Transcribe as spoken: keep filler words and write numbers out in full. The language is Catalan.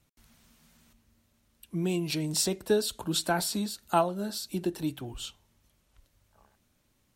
Menja insectes, crustacis, algues i detritus.